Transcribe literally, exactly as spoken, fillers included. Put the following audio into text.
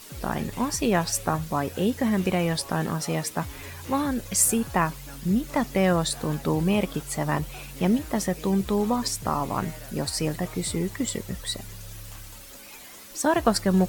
jostain asiasta vai eikö hän pidä jostain asiasta, vaan sitä, mitä teos tuntuu merkitsevän ja mitä se tuntuu vastaavan, jos siltä kysyy kysymyksen. Saarikosken mukaan